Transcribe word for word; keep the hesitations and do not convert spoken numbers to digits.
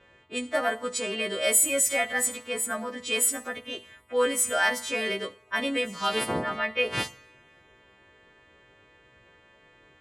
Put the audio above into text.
ఇంతవరకు చేయలేదు. SC ST atrocity case నమోదు చేసినప్పటికీ పోలీసులు అరెస్ట్ చేయలేదు అని మేము భావిస్తున్నామంటే